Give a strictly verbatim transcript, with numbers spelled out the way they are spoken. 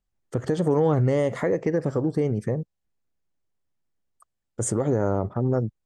فاكتشفوا ان هو هناك حاجه كده، فخدوه تاني، فاهم؟ بس الواحد يا محمد